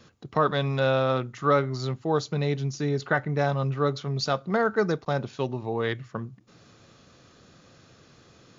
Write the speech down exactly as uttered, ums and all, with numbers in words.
Department uh, Drugs Enforcement Agency is cracking down on drugs from South America. They plan to fill the void from